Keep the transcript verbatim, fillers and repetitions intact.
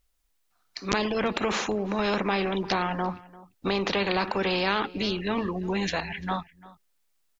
Ma il loro profumo è ormai lontano, mentre la Corea vive un lungo inverno.